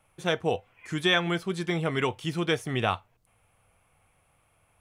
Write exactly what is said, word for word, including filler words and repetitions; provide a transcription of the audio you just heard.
살포, 규제약물 소지 등 혐의로 기소됐습니다.